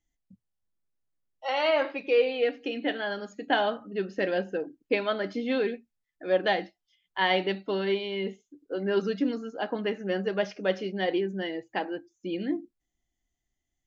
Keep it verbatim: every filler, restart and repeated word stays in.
É, eu fiquei, eu fiquei internada no hospital de observação. Fiquei uma noite, juro, é verdade. Aí depois, os meus últimos acontecimentos, eu acho que bati de nariz na escada da piscina.